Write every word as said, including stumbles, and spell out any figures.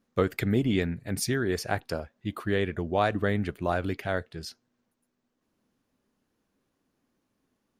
Both comedian and serious actor, he created a wide range of lively characters.